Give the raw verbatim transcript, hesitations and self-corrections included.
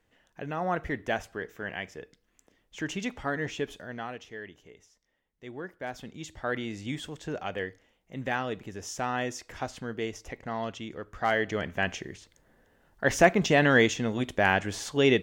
I did not want to appear desperate for an exit. Strategic partnerships are not a charity case. They work best when each party is useful to the other and valid because of size, customer base, technology, or prior joint ventures. Our second generation of Loot Badge was slated